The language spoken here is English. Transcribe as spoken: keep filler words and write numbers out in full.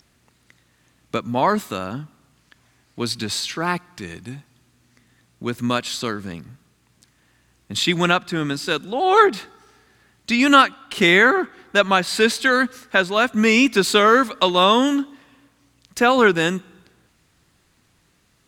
But Martha was distracted with much serving. And she went up to him and said, Lord, do you not care that my sister has left me to serve alone? Tell her then